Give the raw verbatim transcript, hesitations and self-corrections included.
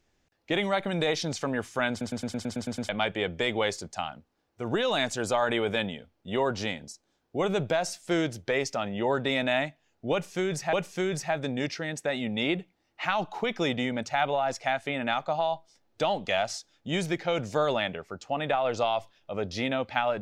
Getting recommendations from your friends it might be a big waste of time. The real answer is already within you, your genes. What are the best foods based on your D N A? What foods have, what foods have the nutrients that you need? How quickly do you metabolize caffeine and alcohol? Don't guess. Use the code Verlander for twenty dollars off of a Geno Palette